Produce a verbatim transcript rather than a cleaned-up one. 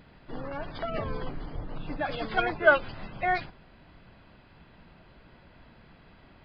She's not. She's coming through. Eric.